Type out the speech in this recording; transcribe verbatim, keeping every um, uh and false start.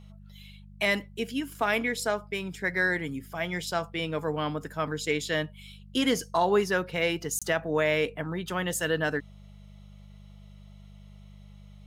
And if you find yourself being triggered and you find yourself being overwhelmed with the conversation, it is always okay to step away and rejoin us at another